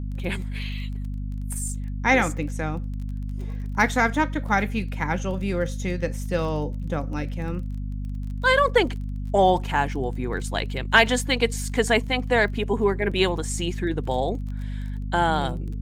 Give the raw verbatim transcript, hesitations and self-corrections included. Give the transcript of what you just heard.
cameras. I don't think so. Actually, I've talked to quite a few casual viewers too that still don't like him. I don't think all casual viewers like him. I just think it's because I think there are people who are going to be able to see through the bull. Um,